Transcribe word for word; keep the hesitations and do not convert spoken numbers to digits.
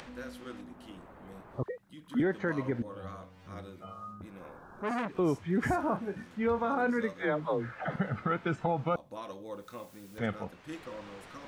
That's really the key, man. Okay. You Your turn to give me water out, out of, you know. Oof, you have, you have a hundred examples. I wrote this whole book. A bottled water company, that's not to pick on those companies.